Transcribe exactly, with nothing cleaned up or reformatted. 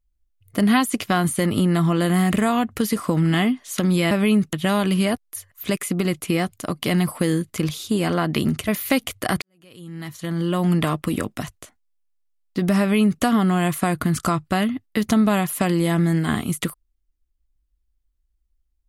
Den här sekvensen innehåller en rad positioner som ger inte rörlighet, flexibilitet och energi till hela din kropp. Perfekt att lägga in efter en lång dag på jobbet. Du behöver inte ha några förkunskaper utan bara följa mina instruktioner.